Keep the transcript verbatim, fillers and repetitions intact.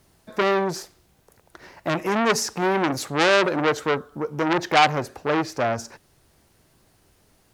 things. And in this scheme, in this world in which we're, in which God has placed us,